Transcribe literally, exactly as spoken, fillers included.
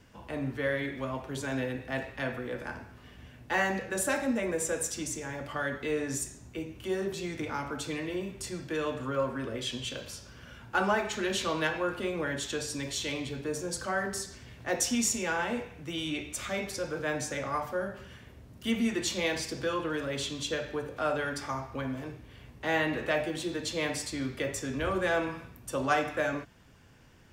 and very well presented at every event. And the second thing that sets T C I apart is it gives you the opportunity to build real relationships. Unlike traditional networking where it's just an exchange of business cards, at T C I, the types of events they offer give you the chance to build a relationship with other top women. And that gives you the chance to get to know them, to like them,